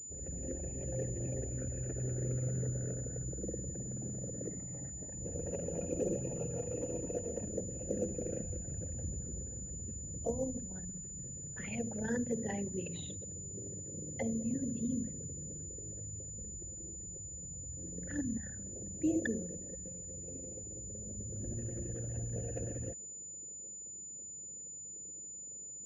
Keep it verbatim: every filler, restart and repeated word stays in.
Old one, I have granted thy wish, a new demon. Come now, be good.